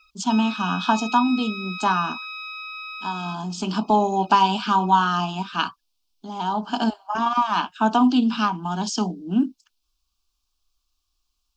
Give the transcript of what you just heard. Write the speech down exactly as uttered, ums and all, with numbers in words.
ใช่ไหมคะเขาจะต้องบินจากเอ่อสิงคโปร์ไปฮาวายอะค่ะแล้วเผอิญว่าเขาต้องบินผ่านมรสุม